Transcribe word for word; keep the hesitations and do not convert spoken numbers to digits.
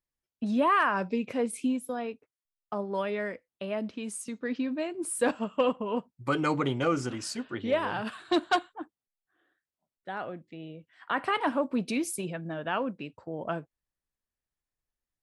Yeah, because he's like a lawyer and he's superhuman. So, but nobody knows that he's superhuman. Yeah. That would be, I kind of hope we do see him though. That would be cool. Uh,